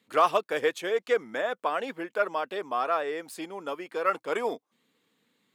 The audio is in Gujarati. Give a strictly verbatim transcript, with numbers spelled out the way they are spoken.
ગ્રાહક કહે છે કે, મેં પાણી ફિલ્ટર માટે મારા એ એમ સીનું નવીકરણ કર્યું.